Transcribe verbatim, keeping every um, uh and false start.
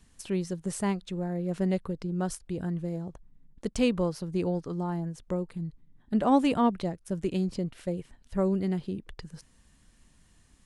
mysteries of the sanctuary of iniquity must be unveiled, the tables of the old alliance broken, and all the objects of the ancient faith thrown in a heap to the